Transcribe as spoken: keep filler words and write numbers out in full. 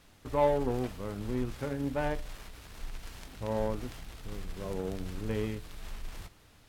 It's all over and we'll turn back, for it's only